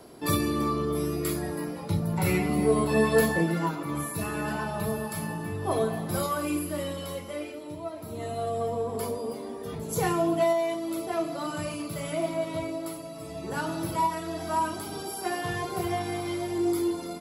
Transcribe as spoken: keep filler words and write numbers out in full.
Em vô tình làm sao hồn tôi giờ đây úa nhiều, trong đêm theo gọi tên lòng đang vắng.